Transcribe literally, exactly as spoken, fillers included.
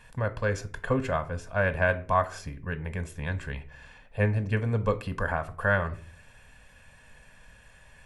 My place at the coach office, I had had box seat written against the entry, and had given the bookkeeper half a crown.